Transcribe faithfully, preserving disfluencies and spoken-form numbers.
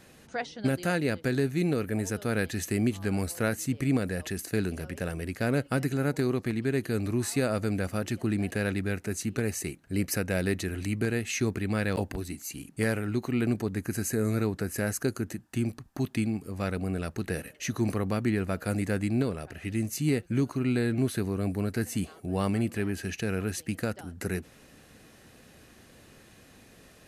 Natalia Pelevin, organizatoarea acestei mici demonstrații, prima de acest fel în capitala americană, a declarat Europei Libere că în Rusia avem de-a face cu limitarea libertății presei, lipsa de alegeri libere și oprimarea opoziției. Iar lucrurile nu pot decât să se înrăutățească cât timp Putin va rămâne la putere. Și cum probabil el va candida din nou la președinție, lucrurile nu se vor îmbunătăți. Oamenii trebuie să-și ceară răspicat drept.